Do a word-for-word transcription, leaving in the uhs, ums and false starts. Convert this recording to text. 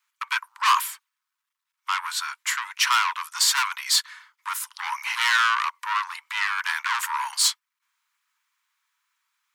a bit rough. I was a true child of the seventies, with long hair, a burly beard, and overalls.